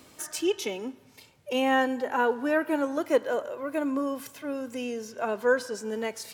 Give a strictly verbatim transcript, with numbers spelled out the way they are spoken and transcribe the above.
teaching, and uh, we're going to look at, uh, we're going to move through these uh, verses in the next few